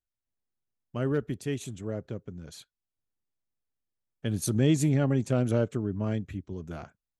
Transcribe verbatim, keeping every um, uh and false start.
My reputation's wrapped up in this. And it's amazing how many times I have to remind people of that.